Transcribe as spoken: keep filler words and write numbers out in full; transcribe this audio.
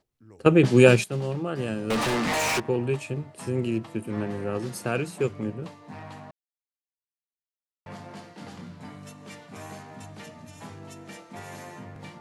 Tabii bu yaşta normal yani. Zaten küçük olduğu için sizin gidip götürmeniz lazım. Servis yok muydu?